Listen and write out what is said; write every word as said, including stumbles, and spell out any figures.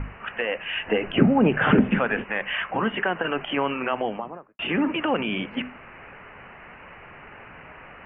で今日に関してはですね、この時間帯の気温がもう間もなくじゅうにどに